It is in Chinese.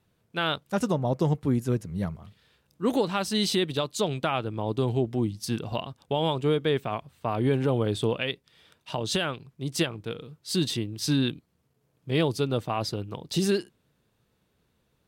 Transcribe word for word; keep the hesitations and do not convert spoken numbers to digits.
那那这种矛盾或不一致会怎么样吗？如果它是一些比较重大的矛盾或不一致的话，往往就会被法法院认为说，哎，好像你讲的事情是没有真的发生哦。其实